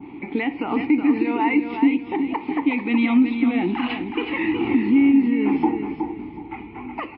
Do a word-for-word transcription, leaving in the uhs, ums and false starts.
Kletsen als ik er zo uitzie. Ja, ik ben niet anders gewend. Jezus.